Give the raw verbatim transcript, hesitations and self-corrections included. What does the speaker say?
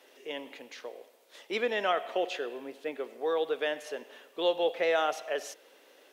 in control. Even in our culture, when we think of world events and global chaos as